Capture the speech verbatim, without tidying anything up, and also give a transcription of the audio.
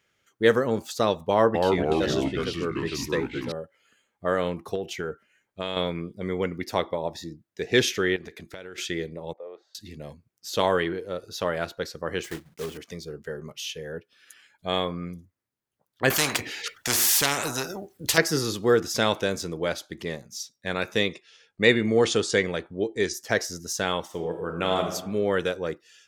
We have our own style of barbecue. barbecue. That's just because we're a big state with our, our own culture. Um, I mean, when we talk about obviously the history and the Confederacy and all those, you know, sorry, uh, sorry aspects of our history, those are things that are very much shared. Um, I think the, the Texas is where the South ends and the West begins. And I think maybe more so saying like, what is Texas the South or, or not? It's more that like